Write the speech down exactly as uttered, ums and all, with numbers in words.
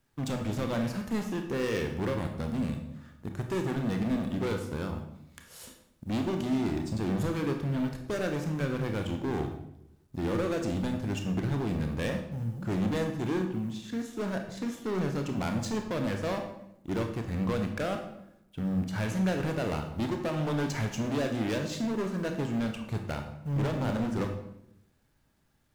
전 비서관이 사퇴했을 때 물어봤더니 그때 들은 얘기는 이거였어요. 미국이 진짜 윤석열 대통령을 특별하게 생각을 해가지고 여러 가지 이벤트를 준비를 하고 있는데 음. 그 이벤트를 좀 실수하, 실수해서 좀 망칠 뻔해서 이렇게 된 거니까 좀 잘 생각을 해달라. 미국 방문을 잘 준비하기 위한 신호로 생각해주면 좋겠다. 음. 이런 반응을 들었